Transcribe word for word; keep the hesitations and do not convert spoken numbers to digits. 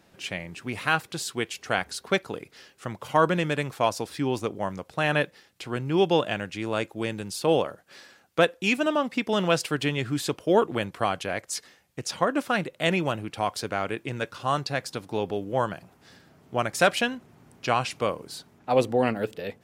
change, we have to switch tracks quickly from carbon-emitting fossil fuels that warm the planet to renewable energy like wind and solar. But even among people in West Virginia who support wind projects, it's hard to find anyone who talks about it in the context of global warming. One exception, Josh Bose. I was born on Earth Day.